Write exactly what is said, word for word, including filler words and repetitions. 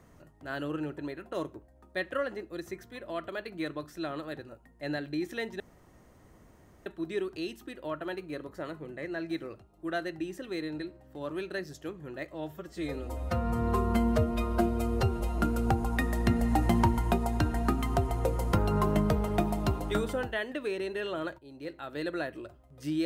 നാനൂറ് newton metre ടോർക്കും. Petrol engine ഒരു six speed automatic gear ബോക്സിലാണ് വരുന്നത്. എന്നാൽ ഡീസൽ എഞ്ചിൻ പുതിയൊരു eight speed automatic gear box ആണ് ഹ്യുണ്ടായി നൽകിയിട്ടുള്ളത്. കൂടാതെ ഡീസൽ വേരിയന്റിൽ ഫോർ വീൽ ഡ്രൈവ് സിസ്റ്റവും ഹ്യുണ്ടായി ഓഫർ ചെയ്യുന്നു. ട്യൂസോൺ രണ്ട് വേരിയന്റുകളാണ് ഇന്ത്യയിൽ അവൈലബിൾ ആയിട്ടുള്ളത്. ജി